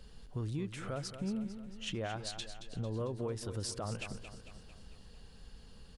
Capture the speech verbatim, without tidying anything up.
"Will you trust me?" she asked in a low voice of astonishment.